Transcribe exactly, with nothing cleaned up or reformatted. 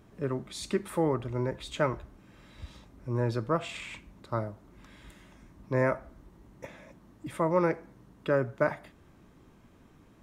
it'll skip forward to the next chunk. And there's a brush tail. Now, if I want to go back